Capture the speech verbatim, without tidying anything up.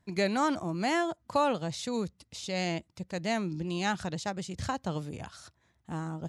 גנון אומר, כל רשות שתקדם בנייה חדשה בשטחה תרוויח.